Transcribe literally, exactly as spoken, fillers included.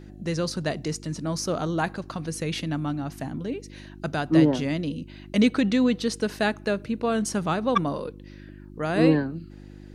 there's also that distance and also a lack of conversation among our families about that yeah. journey. And it could do with just the fact that people are in survival mode, right? Yeah.